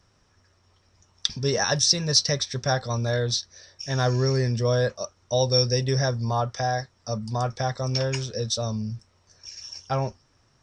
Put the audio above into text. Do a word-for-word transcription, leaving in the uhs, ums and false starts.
But yeah, I've seen this texture pack on theirs, and I really enjoy it. Although they do have mod pack a mod pack on theirs. It's um, I don't